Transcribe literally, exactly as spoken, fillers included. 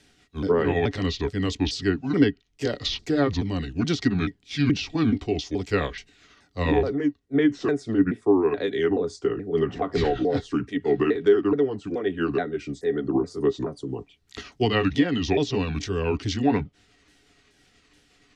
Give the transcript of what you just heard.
right. all that kind of stuff. You're not supposed to say, we're going to make ga- scads of money. We're just going to make huge swimming pools full of cash. Uh, well, it made, made sense maybe for uh, an analyst uh, when they're talking to all Wall Street people. They're, they're, they're the ones who want to hear that mission statement. The rest of us, not so much. Well, that again is also amateur hour because you want to